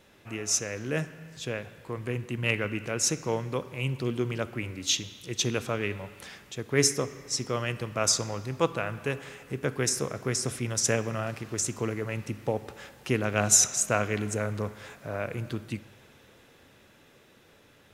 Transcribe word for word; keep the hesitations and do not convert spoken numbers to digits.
D S L, cioè con venti megabit al secondo entro il duemilaquindici, e ce la faremo. Cioè questo sicuramente è un passo molto importante, e per questo, a questo fine servono anche questi collegamenti P O P che la R A S sta realizzando eh, in tutti i